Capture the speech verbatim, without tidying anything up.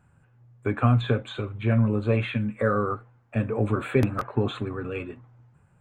The concepts of generalization error and overfitting are closely related.